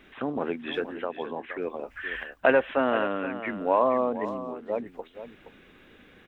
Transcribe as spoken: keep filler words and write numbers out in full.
avec déjà des arbres en fleurs à la fin du mois, les mimosas, les forsyths.